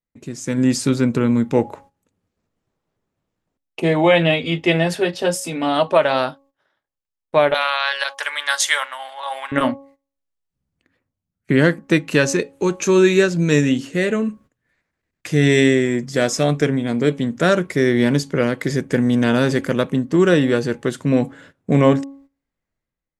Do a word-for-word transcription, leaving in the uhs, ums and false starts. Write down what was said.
que estén listos dentro de muy poco. Qué bueno. ¿Y tienes fecha estimada para, para la terminación o aún no? Fíjate que hace ocho días me dijeron que ya estaban terminando de pintar, que debían esperar a que se terminara de secar la pintura y hacer pues como una última